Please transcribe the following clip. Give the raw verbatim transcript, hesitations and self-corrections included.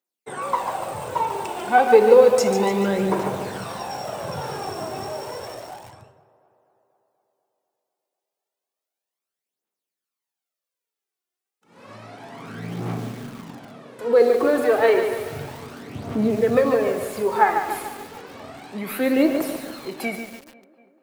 I have a lot in my mind. When you close your eyes, you, the memories you had, you feel it, it is